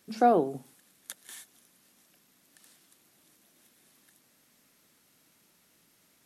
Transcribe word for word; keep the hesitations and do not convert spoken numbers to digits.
Control.